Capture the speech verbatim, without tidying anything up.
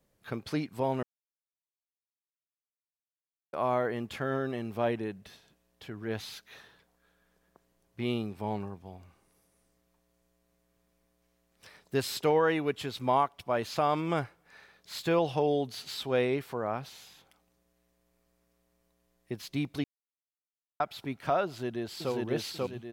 complete vulnerability, are in turn invited to risk being vulnerable. This story, which is mocked by some, still holds sway for us. It's deeply, perhaps because it is so risky.